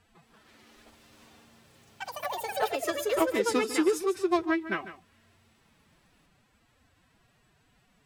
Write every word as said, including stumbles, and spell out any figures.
Okay, so, so, okay, so, so this looks about right now.